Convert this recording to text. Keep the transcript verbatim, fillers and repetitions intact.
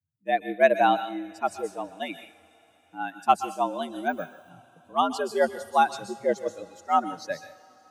that we read about in Tafsir Jalalain. Uh, in Tafsir Jalalain, remember, the Quran says the earth is flat, so who cares what those astronomers say?